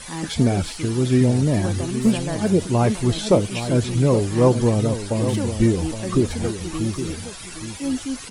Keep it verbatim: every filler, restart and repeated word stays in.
His master was a young man whose private life was such as no well-brought-up automobile could have improved.